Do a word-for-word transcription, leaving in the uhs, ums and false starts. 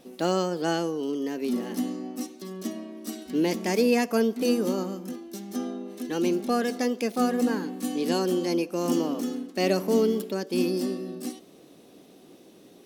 toda una vida. Me estaría contigo, no me importa en qué forma, ni dónde ni cómo, pero junto a ti.